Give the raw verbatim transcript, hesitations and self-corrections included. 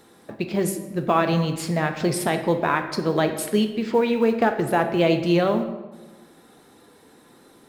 because the body needs to naturally cycle back to the light sleep before you wake up. Is that the ideal?